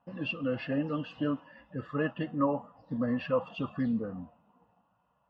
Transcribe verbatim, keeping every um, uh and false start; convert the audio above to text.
Ist ein Erscheinungsbild der Freitag noch Gemeinschaft zu finden.